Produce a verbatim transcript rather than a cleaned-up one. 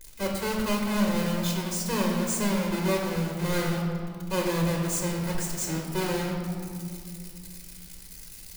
At two o'clock in the morning she was still in the same bewildering of mind, although in the same ecstasy of feeling.